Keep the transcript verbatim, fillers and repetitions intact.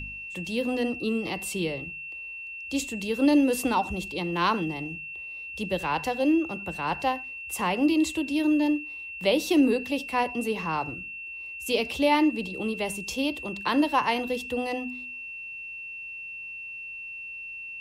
Studierenden ihnen erzählen. Die Studierenden müssen auch nicht ihren Namen nennen. Die Beraterinnen und Berater zeigen den Studierenden, welche Möglichkeiten sie haben. Sie erklären, wie die Universität und andere Einrichtungen